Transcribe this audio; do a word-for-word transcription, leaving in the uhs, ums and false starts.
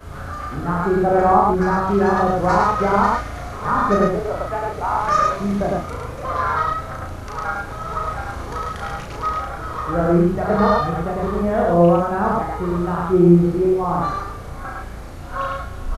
Inaki cut it off, Inaki on a drop shot. After the hit of second time, Ready, second up, and second in here, or run out, back to Inaki, three one.